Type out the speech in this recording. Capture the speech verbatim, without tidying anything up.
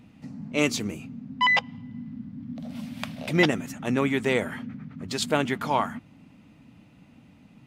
Answer me. Come in, Emmett. I know you're there. I just found your car.